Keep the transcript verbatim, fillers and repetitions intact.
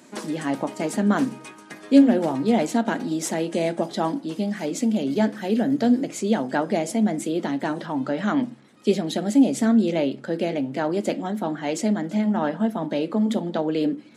以下國際新聞。英女王伊麗莎白二世嘅國葬已經喺星期一喺倫敦歷史悠久嘅西敏寺大教堂舉行。自從上個星期三以嚟，佢嘅靈柩一直安放喺西敏廳內，開放俾公眾悼念，